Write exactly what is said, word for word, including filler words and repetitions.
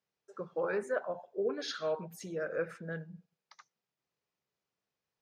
Gehäuse auch ohne Schraubenzieher öffnen.